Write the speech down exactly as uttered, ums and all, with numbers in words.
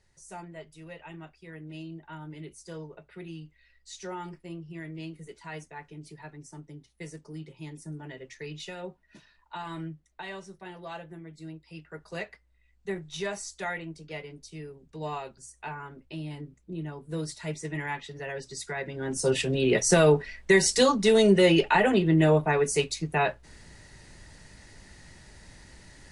some that do it. I'm up here in Maine, um, and it's still a pretty strong thing here in Maine because it ties back into having something to physically to hand someone at a trade show. Um, I also find a lot of them are doing pay-per-click. They're just starting to get into blogs um, and, you know, those types of interactions that I was describing on social media. So they're still doing the, I don't even know if I would say two thousand.